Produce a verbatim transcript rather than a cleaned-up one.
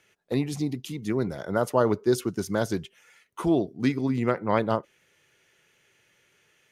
And you just need to keep doing that. And that's why with this, with this message, cool, legally, you might, might not